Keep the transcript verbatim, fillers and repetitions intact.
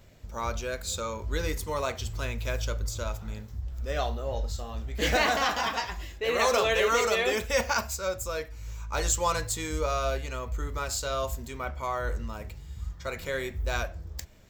projects, so really it's more like just playing catch up and stuff. I mean, they all know all the songs because they, they wrote them. They wrote them, dude. Yeah, so it's like I just wanted to, uh, you know, prove myself and do my part and like try to carry that